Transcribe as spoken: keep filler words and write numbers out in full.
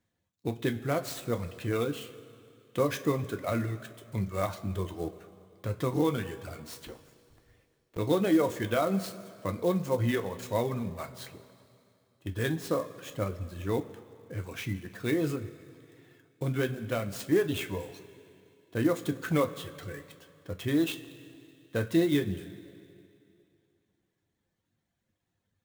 Op dem Platz für'n Kirch, da stunden allügt und warten dort, dat der Runne gedanzt jo. Der Runne jo gedanzt von unverheer und Frauen und Manzler. Die Tänzer stellten sich op, über schiede Kräse, und wenn der Tanz fertig war, der joft den Knott geträgt, dat heißt, dat derjenige